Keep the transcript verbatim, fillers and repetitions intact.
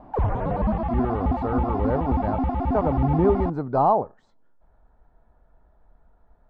computer or a server or whatever was down. You're talking millions of dollars.